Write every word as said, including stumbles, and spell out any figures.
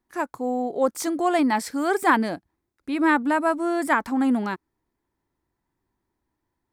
साखाखौ अ'ट्सजों गलायना सोर जानो? बे माब्लाबाबो जाथावनाय नङा!